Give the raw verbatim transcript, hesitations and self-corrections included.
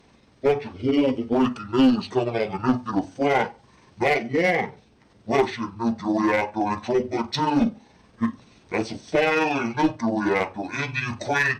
bunch of horrible breaking news coming on the nuclear front. Not one Russian nuclear reactor in trouble, but two. That's a firing nuclear reactor in the Ukraine